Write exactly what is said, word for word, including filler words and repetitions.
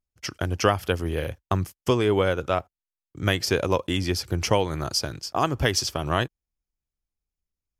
and a draft every year. I'm fully aware that that makes it a lot easier to control in that sense. I'm a Pacers fan, right?